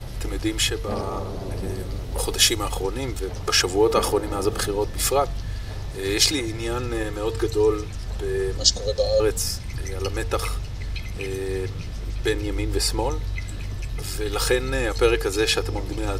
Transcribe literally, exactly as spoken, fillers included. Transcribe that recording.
אתם יודעים שבחודשים האחרונים ובשבועות האחרונים מאז הבחירות בפרט, יש לי עניין מאוד גדול במה שקורה בארץ, על המתח בין ימין ושמאל, ולכן הפרק הזה שאתם עומדים